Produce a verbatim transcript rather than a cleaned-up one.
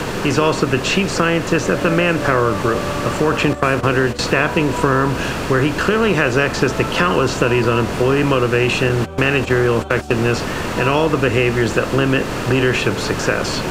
He's also the chief scientist at the Manpower Group, a Fortune five hundred staffing firm where he clearly has access to countless studies on employee motivation, managerial effectiveness, and all the behaviors that limit leadership success.